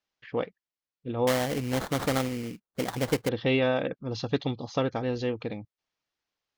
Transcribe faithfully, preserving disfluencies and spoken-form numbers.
شوية، اللي هو الناس مثلا الأحداث التاريخية فلسفتهم اتأثرت عليها ازاي وكده يعني.